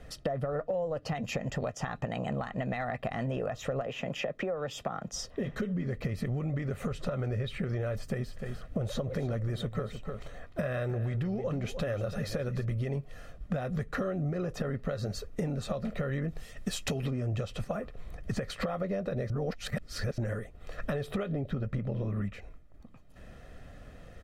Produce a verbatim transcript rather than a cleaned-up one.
divert all attention to what's happening in Latin America and the U S relationship. Your response? It could be the case. It wouldn't be the first time in the history of the United States when something like this occurs. And we do understand, as I said at the beginning, that the current military presence in the Southern Caribbean is totally unjustified. It's extravagant and extraordinary, and it's threatening to the people of the region.